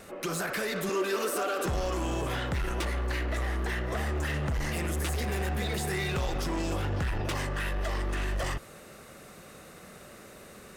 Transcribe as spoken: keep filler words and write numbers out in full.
Gözler kayıp durur yıldızlara doğru. Henüz dizginlenebilmiş değil o crew.